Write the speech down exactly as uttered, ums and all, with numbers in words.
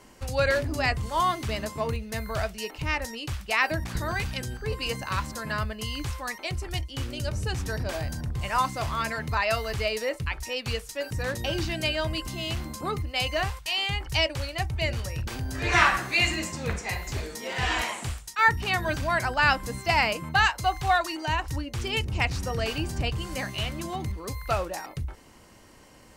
Woodard, who has long been a voting member of the Academy, gathered current and previous Oscar nominees for an intimate evening of sisterhood, and also honored Viola Davis, Octavia Spencer, Asia Naomi King, Ruth Negga, and Edwina Finley. We got business to attend to. Yes! Our cameras weren't allowed to stay, but before we left, we did catch the ladies taking their annual group photo.